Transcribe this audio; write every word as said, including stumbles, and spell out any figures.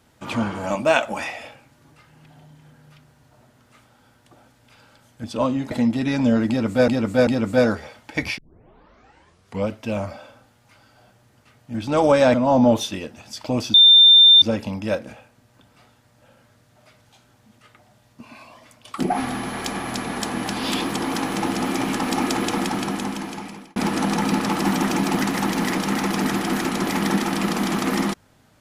Turn it around that way. It's all you can get in there to get a better, get a better, get a better picture. But uh, there's no way I can almost see it. It's close as I can get.